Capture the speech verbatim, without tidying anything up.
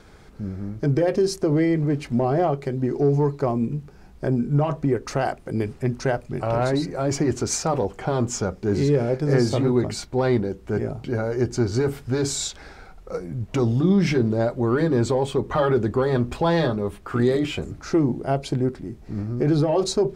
Mm-hmm. And that is the way in which Maya can be overcome and not be a trap, an entrapment. I, I say it's a subtle concept as, yeah, it is as you explain it, that yeah. uh, it's as if this uh, delusion that we're in is also part of the grand plan of creation. True, absolutely. Mm-hmm. It is also